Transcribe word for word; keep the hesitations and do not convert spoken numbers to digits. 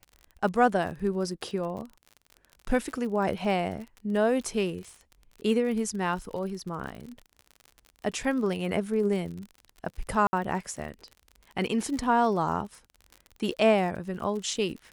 a brother who was a cure, perfectly white hair, no teeth, either in his mouth or his mind, a trembling in every limb, a Picard accent, an infantile laugh, the air of an old sheep